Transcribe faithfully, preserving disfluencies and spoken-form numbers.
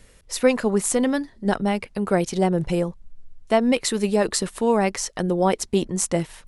Sprinkle with cinnamon, nutmeg and grated lemon peel. Then mix with the yolks of four eggs and the whites beaten stiff.